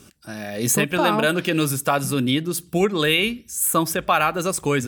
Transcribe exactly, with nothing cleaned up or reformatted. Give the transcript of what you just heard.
É, e sempre Total. lembrando que nos Estados Unidos, por lei, são separadas as coisas.